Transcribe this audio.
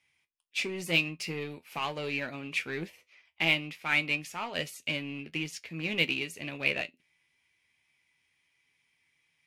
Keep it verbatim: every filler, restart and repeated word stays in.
choosing to follow your own truth and finding solace in these communities in a way that